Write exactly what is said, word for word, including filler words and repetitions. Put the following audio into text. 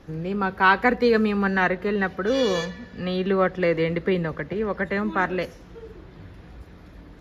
మా కాకర తీగ మేము మొన్న అరకెళ్ళినప్పుడు నీళ్లు కొట్టలేదు, ఎండిపోయింది ఒకటి, ఒకటేమో పర్లే.